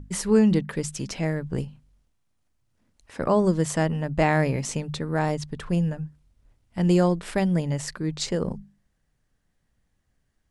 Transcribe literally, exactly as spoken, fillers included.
This wounded Christie terribly, for all of a sudden a barrier seemed to rise between them, and the old friendliness grew chilled.